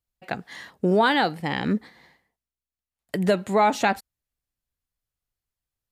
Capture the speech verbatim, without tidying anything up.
them. One of them, the bra straps